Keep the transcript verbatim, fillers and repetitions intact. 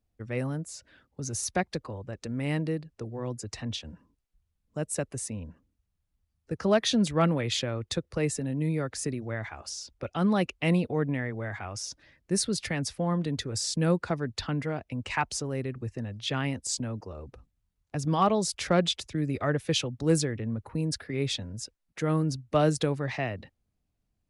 Surveillance was a spectacle that demanded the world's attention. Let's set the scene. The collection's runway show took place in a New York City warehouse, but unlike any ordinary warehouse, this was transformed into a snow-covered tundra encapsulated within a giant snow globe. As models trudged through the artificial blizzard in McQueen's creations, drones buzzed overhead,